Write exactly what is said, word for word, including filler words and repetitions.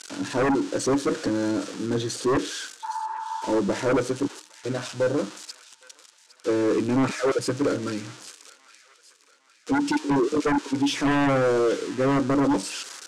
هحاول اسافر كماجستير او بحاول اسافر منح بره، آه ان انا احاول اسافر المانيا. انت مفيش حاجه جايه بره مصر؟